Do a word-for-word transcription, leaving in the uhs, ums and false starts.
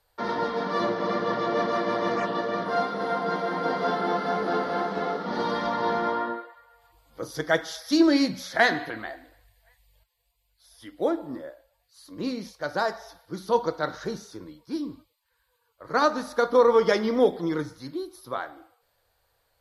Высокочтимые джентльмены, сегодня, смею сказать, высокоторжественный день, радость которого я не мог не разделить с вами,